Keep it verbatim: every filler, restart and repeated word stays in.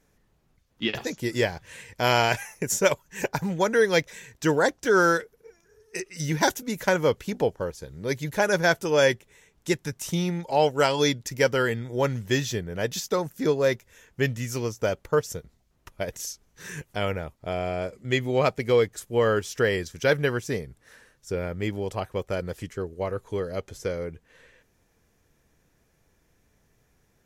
Yes. I think, yeah. Uh, so I'm wondering, like, director, you have to be kind of a people person. Like, you kind of have to, like, get the team all rallied together in one vision. And I just don't feel like Vin Diesel is that person. But I don't know. Uh, maybe we'll have to go explore Strays, which I've never seen. So uh, maybe we'll talk about that in a future water cooler episode.